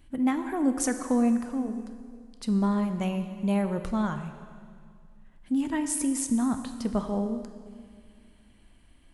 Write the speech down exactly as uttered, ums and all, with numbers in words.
But now her looks are coy and cold, to mine they ne'er reply, and yet I cease not to behold